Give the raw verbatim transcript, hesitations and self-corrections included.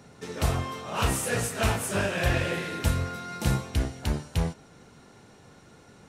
A sestra dcerej.